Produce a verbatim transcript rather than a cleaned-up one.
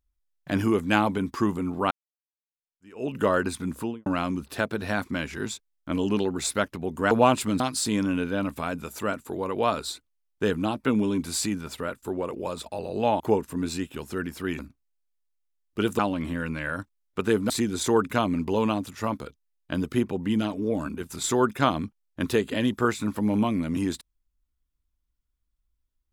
and who have now been proven right. The old guard has been fooling around with tepid half measures and a little respectable ground. The watchmen have not seen and identified the threat for what it was. They have not been willing to see the threat for what it was all along. Quote from Ezekiel thirty-three. But if howling here and there, but they have not seen the sword come and blow not the trumpet, and the people be not warned, if the sword come and take any person from among them, he is